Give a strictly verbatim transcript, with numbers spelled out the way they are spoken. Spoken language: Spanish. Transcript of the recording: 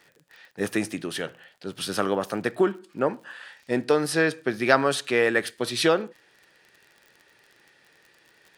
de esta institución. Entonces, pues es algo bastante cool, ¿no? Entonces, pues digamos que la exposición